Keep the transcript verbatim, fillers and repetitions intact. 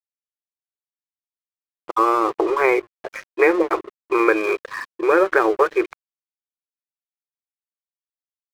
Ờ, cũng hay. Nếu mà mình mới bắt đầu á thì